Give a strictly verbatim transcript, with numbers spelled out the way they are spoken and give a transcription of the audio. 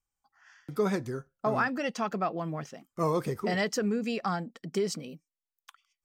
Go ahead, dear. Oh, um, I'm going to talk about one more thing. Oh, okay, cool. And it's a movie on Disney